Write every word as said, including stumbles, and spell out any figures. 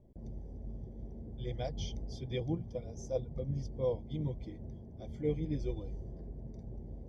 Les matchs se déroulent à la salle omnisports Guy Môquet à Fleury-les-Aubrais.